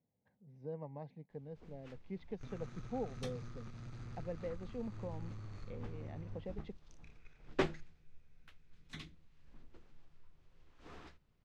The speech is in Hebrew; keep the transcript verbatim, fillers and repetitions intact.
זה ממש להיכנס לקישקס של הסיפור בעצם. אבל באיזשהו מקום, אה, אני חושבת ש...